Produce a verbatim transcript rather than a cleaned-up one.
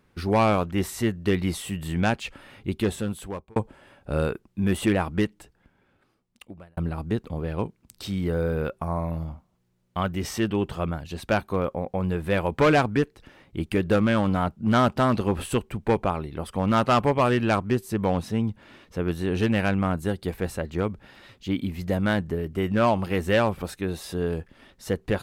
joueur décide de l'issue du match et que ce ne soit pas euh, monsieur l'arbitre ou madame l'arbitre, on verra, qui euh, en, en décide autrement. J'espère qu'on on ne verra pas l'arbitre et que demain, on n'entendra surtout pas parler. Lorsqu'on n'entend pas parler de l'arbitre, c'est bon signe. Ça veut dire généralement dire qu'il a fait sa job. J'ai évidemment de, d'énormes réserves parce que ce, cette per,